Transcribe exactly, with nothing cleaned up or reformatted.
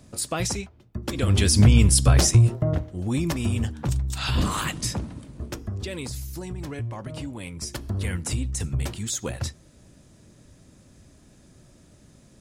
Spicy? We don't just mean spicy. We mean hot. Jenny's Flaming Red Barbecue Wings, guaranteed to make you sweat.